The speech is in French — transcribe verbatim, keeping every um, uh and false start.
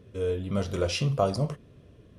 euh, l'image de la Chine par exemple.